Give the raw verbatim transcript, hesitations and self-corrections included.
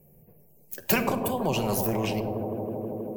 Tylko to może nas wyróżnić.